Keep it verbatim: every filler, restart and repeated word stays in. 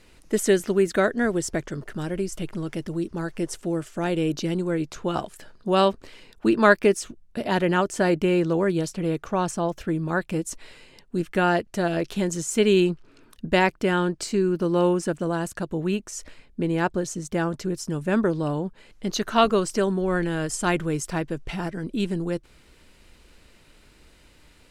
This is Louise Gartner with Spectrum Commodities, taking a look at the wheat markets for Friday, January twelfth. Well, wheat markets at an outside day lower yesterday across all three markets. We've got uh, Kansas City back down to the lows of the last couple weeks. Minneapolis is down to its November low. And Chicago still more in a sideways type of pattern, even with